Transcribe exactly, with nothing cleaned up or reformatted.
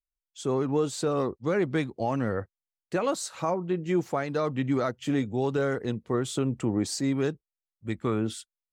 So it was a very big honor. Tell us, how did you find out? Did you actually go there in person to receive it? Because